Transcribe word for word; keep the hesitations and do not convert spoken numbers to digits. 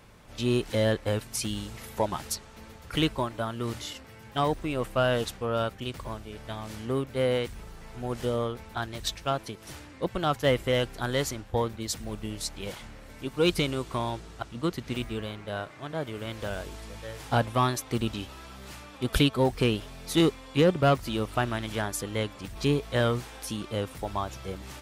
J L F T format. Click on download. Now open your file explorer, click on the downloaded model and extract it. Open After Effects and let's import these modules there. You create a new comp, you go to three D render. Under the renderer, advanced three D. You click OK. So you head back to your file manager and select the J L T F format then